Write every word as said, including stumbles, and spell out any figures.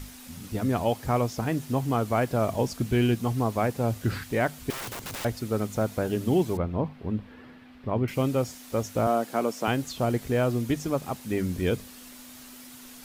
die haben ja auch Carlos Sainz nochmal weiter ausgebildet, nochmal weiter gestärkt, vielleicht zu seiner Zeit bei Renault sogar noch. Und ich glaube schon, dass, dass da Carlos Sainz, Charles Leclerc so ein bisschen was abnehmen wird.